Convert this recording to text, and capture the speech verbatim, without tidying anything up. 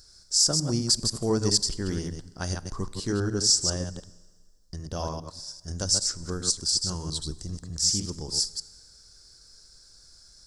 Some weeks before this period, I had procured a sled and dogs, and thus traversed the snows with inconceivable speed.